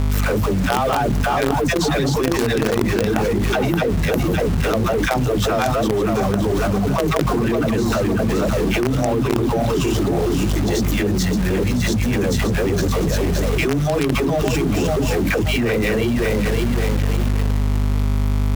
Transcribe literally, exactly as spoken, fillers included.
frequentava la potenziale era marcato già lavora quando problema che sta è un modo di gestire di gestire è un modo che non si può capire e